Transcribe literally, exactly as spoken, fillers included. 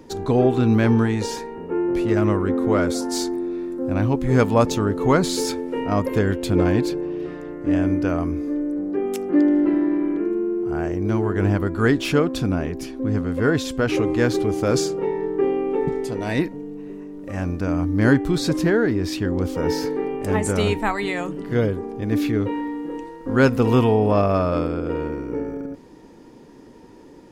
Golden Memories piano requests. And I hope you have lots of requests out there tonight. And um, I know we're going to have a great show tonight. We have a very special guest with us tonight. And uh, Mary Pusateri is here with us. And, Hi, Steve. Uh, How are you? Good. And if you read the little uh,